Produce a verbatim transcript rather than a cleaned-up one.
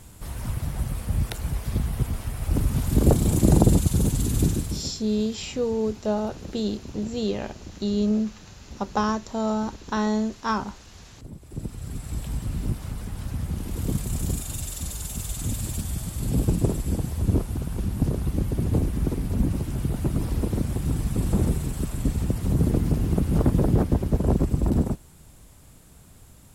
She should be there in about an hour.